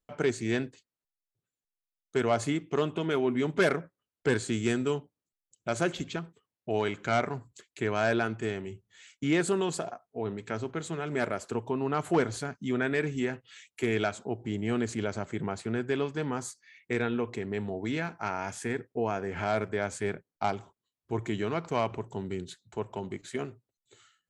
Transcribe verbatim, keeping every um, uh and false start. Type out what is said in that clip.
presidente. Pero así pronto me volví un perro persiguiendo la salchicha o el carro que va delante de mí. Y eso nos, o en mi caso personal, me arrastró con una fuerza y una energía que las opiniones y las afirmaciones de los demás eran lo que me movía a hacer o a dejar de hacer algo, porque yo no actuaba por convic- por convicción.